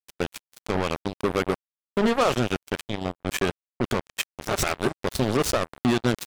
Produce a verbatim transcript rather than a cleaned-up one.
to maratonowego. To nieważne, że wcześniej mogą się utopić zasady, to są zasady. Jeden z